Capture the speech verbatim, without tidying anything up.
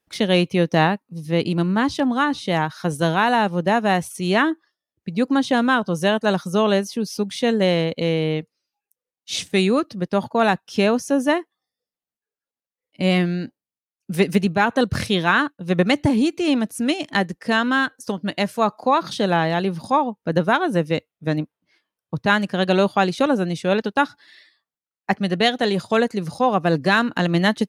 כשראיתי אותה, והיא ממש אמרה שהחזרה לעבודה והעשייה, בדיוק מה שאמרת, עוזרת לה לחזור לאיזשהו סוג של אה, אה, שפיות, בתוך כל הכאוס הזה, אה, ו- ודיברת על בחירה, ובאמת תהיתי עם עצמי, עד כמה, זאת אומרת, מאיפה הכוח שלה היה לבחור בדבר הזה, ו- ואני, אותה אני כרגע לא יכולה לשאול, אז אני שואלת אותך, את מדברת על יכולת לבחור, אבל גם על מנת